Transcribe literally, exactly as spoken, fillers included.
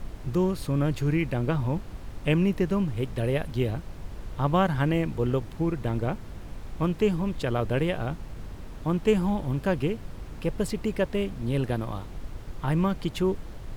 ᱫᱚ ᱥᱚᱱᱟᱡᱷᱩᱨᱤ ᱰᱟᱸᱜᱟ ᱦᱚᱸ ᱮᱢᱱᱤ ᱛᱮᱫᱚᱢ ᱦᱮᱡ ᱫᱟᱲᱮᱭᱟᱜ ᱜᱮᱭᱟ᱾ ᱟᱵᱟᱨ ᱦᱟᱱᱮ ᱵᱚᱞᱞᱚᱵᱷᱯᱩᱨ ᱰᱟᱸᱜᱟ ᱚᱱᱛᱮ ᱦᱚᱸᱢ ᱪᱟᱞᱟᱣ ᱫᱟᱲᱮᱭᱟᱜᱼᱟ᱾ ᱚᱱᱛᱮ ᱦᱚᱸ ᱚᱱᱠᱟᱜᱮ ᱠᱮᱯᱟᱥᱤᱴᱤ ᱠᱟᱛᱮ ᱧᱮᱞ ᱜᱟᱱᱚᱜᱼᱟ ᱟᱭᱢᱟ ᱠᱤᱪᱷᱩ᱾